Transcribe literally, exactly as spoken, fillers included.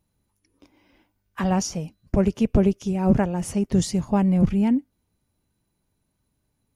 Halaxe, poliki-poliki haurra lasaitu zihoan neurrian,